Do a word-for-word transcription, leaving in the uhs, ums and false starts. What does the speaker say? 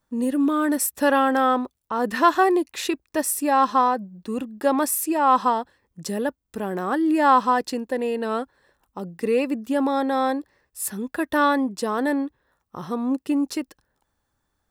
निर्माणस्तराणाम् अधः निक्षिप्तस्याः दुर्गमस्याः जलप्रणाल्याः चिन्तनेन अग्रे विद्यमानान् सङ्कटान् जानन् अहं किञ्चित्